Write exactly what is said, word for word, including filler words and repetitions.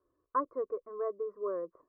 I took it and read these words.